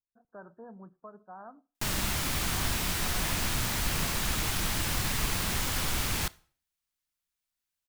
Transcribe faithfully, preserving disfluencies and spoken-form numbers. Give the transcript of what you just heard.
करते मुझ पर काम।